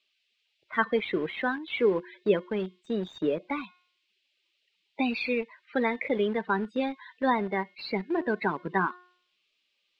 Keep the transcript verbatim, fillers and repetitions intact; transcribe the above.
他会数双数，也会系鞋带。但是富兰克林的房间乱得什么都找不到。